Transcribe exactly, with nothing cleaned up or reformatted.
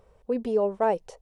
We be all right.